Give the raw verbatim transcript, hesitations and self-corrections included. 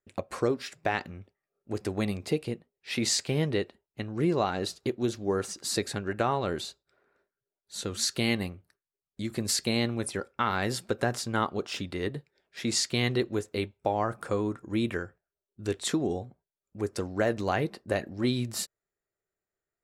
approached Batten with the winning ticket, she scanned it and realized it was worth six hundred dollars. So scanning. You can scan with your eyes, but that's not what she did. She scanned it with a barcode reader, the tool with the red light that reads